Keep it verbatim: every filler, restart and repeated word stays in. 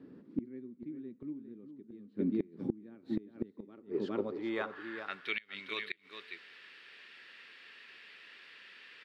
Irreductible club de los que piensan que jubilarse es de cobardes, como diría Antonio Mingote.